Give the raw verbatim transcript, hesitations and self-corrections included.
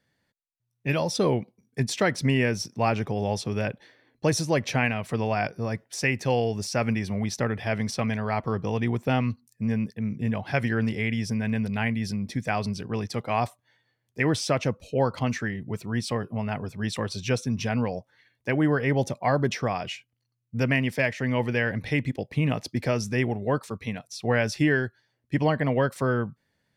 It also it strikes me as logical also that places like China for the last, like say till the seventies when we started having some interoperability with them, and then in, you know heavier in the eighties, and then in the nineties and two thousands it really took off. They were such a poor country with resource, well not with resources, just in general, that we were able to arbitrage the manufacturing over there and pay people peanuts because they would work for peanuts. Whereas here, people aren't going to work for